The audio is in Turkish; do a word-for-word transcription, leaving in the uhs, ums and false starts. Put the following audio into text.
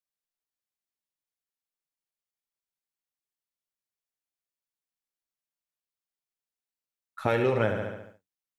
Kylo Ren.